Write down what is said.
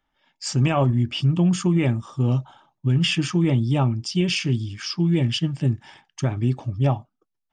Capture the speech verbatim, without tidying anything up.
此庙与屏东书院和文石书院一样，皆是以书院身份转为孔庙。